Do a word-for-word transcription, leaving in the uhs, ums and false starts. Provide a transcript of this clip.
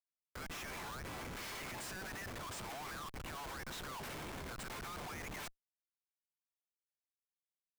Good shooting, Ready? You can send it in to us and we'll now calibrate the scope. That's a good way to get